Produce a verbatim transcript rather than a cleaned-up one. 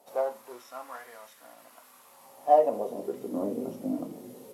Started to do some radio astronomy. Hagen wasn't interested in radio astronomy.